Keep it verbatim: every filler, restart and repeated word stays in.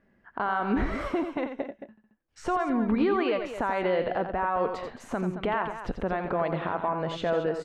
Um, so I'm really excited about some guests that I'm going to have on the show this